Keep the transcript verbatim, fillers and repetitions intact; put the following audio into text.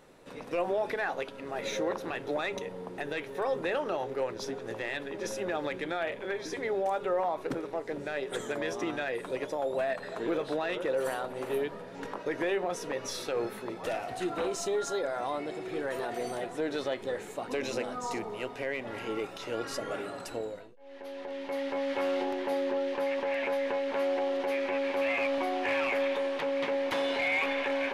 But I'm walking out, like, in my shorts, my blanket, and, like, for all, they don't know I'm going to sleep in the van. They just see me, I'm like, good night, and they just see me wander off into the fucking night, like, the misty night, like, it's all wet, with a blanket around me, dude. Like, they must have been so freaked out. Dude, they seriously are on the computer right now being like, they're just like, they're fucking They're just nuts. Like, dude, Neil Perry and Raheda killed somebody on tour.